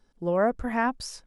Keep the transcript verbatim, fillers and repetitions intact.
Laura, perhaps?